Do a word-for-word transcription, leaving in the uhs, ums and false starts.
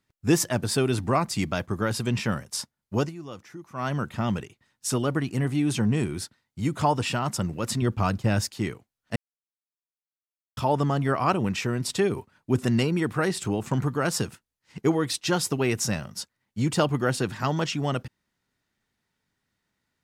This episode is brought to you by Progressive Insurance. Whether you love true crime or comedy, celebrity interviews or news, you call the shots on what's in your podcast queue. And call them on your auto insurance too, with the Name Your Price tool from Progressive. It works just the way it sounds. You tell Progressive how much you want to pay.